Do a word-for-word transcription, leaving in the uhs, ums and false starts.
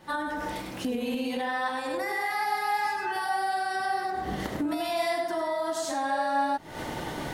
Királynőmről méltóság.